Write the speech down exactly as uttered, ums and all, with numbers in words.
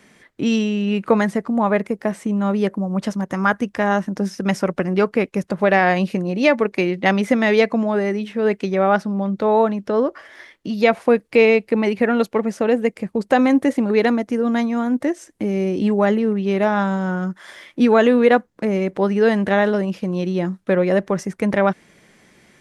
y comencé como a ver que casi no había como muchas matemáticas, entonces me sorprendió que, que esto fuera ingeniería, porque a mí se me había como de dicho de que llevabas un montón y todo, y ya fue que, que me dijeron los profesores de que justamente si me hubiera metido un año antes, eh, igual y hubiera, igual y hubiera eh, podido entrar a lo de ingeniería, pero ya de por sí es que entraba.